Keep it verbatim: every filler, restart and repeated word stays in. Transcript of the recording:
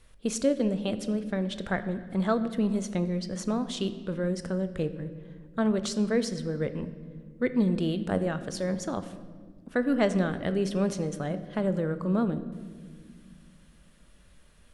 He stood in the handsomely furnished apartment and held between his fingers a small sheet of rose-colored paper, on which some verses were written, written indeed by the officer himself, for who has not, at least once in his life, had a lyrical moment?